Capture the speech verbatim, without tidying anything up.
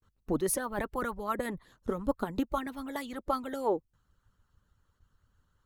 புதுசா வரப்போற வார்டன் ரொம்ப கண்டிப்பானவங்களா இருப்பாங்களோ?